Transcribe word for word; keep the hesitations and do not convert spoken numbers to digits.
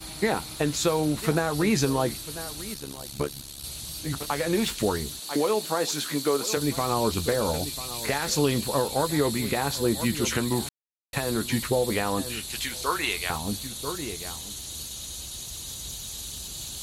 Yeah, and so for that reason, like, for that reason, like, but I got news for you. Oil prices can go to seventy-five dollars a barrel. Gasoline, or R V O B gasoline futures can move ten or two twelve a gallon to two thirty a gallon. two thirty a gallon.